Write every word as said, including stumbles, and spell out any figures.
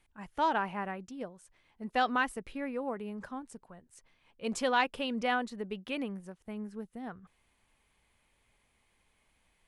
I thought I had ideals, and felt my superiority in consequence, until I came down to the beginnings of things with them.